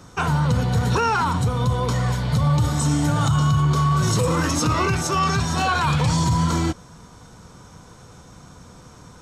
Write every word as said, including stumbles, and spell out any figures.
それそれそれそれ